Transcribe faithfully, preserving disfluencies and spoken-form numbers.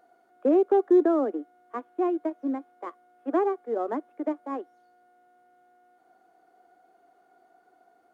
警告通り発車いたしました。しばらくお待ちください。